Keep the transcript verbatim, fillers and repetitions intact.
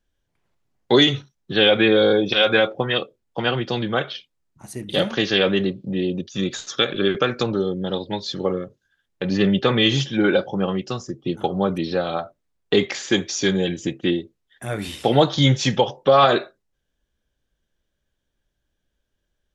Oui, j'ai regardé, euh, j'ai regardé la première, première mi-temps du match Ah, c'est et bien. après j'ai regardé les, des, des petits extraits. J'avais pas le temps de malheureusement de suivre le, la deuxième mi-temps, mais juste le, la première mi-temps, c'était pour Ah, moi déjà exceptionnel. C'était ah oui. pour moi qui ne supporte pas